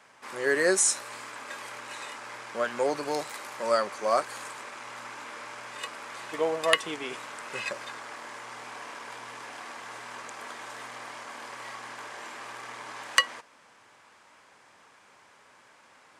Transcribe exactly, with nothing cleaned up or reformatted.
Here it is. One moldable alarm clock. To go with our T V.